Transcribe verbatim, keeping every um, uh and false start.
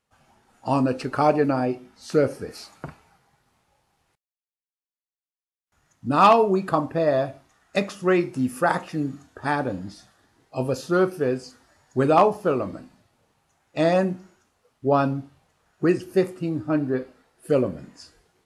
on the tachodonite surface. Now we compare X-ray diffraction patterns of a surface without filament and one with fifteen hundred filaments.